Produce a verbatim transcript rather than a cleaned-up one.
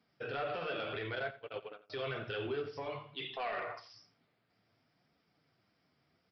Se trata de la primera colaboración entre Wilson y Parks.